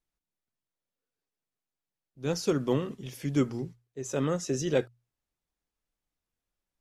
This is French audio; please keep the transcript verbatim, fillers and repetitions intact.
D'un seul bond il fut debout, et sa main saisit la corde.